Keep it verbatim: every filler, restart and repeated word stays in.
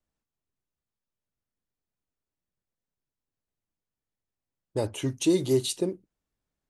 Ya Türkçeyi geçtim.